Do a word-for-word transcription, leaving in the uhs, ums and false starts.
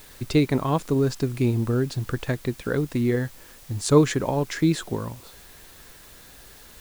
be taken off the list of game birds and protected throughout the year, and so should all tree squirrels.